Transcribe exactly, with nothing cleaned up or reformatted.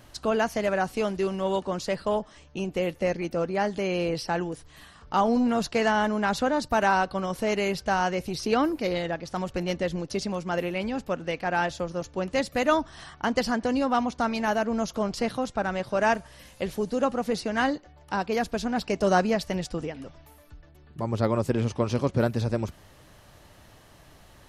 con la celebración de un nuevo Consejo Interterritorial de Salud. Aún nos quedan unas horas para conocer esta decisión, que la que estamos pendientes muchísimos madrileños por de cara a esos dos puentes, pero antes, Antonio, vamos también a dar unos consejos para mejorar el futuro profesional a aquellas personas que todavía estén estudiando. Vamos a conocer esos consejos, pero antes hacemos